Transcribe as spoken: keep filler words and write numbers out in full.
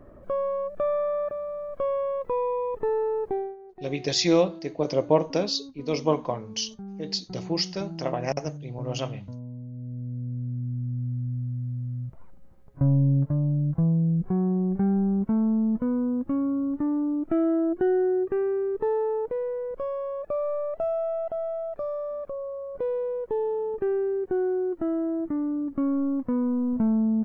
L'habitació té quatre portes i dos balcons, fets de fusta treballada primorosament.